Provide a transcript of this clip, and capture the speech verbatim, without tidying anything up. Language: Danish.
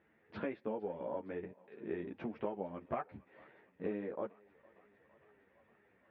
tre stopper og med øh, to stopper og en bak. Øh, og